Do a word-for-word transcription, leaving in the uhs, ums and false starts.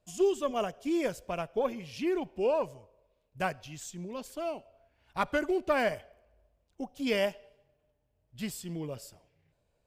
usa Malaquias para corrigir o povo da dissimulação. A pergunta é, o que é dissimulação?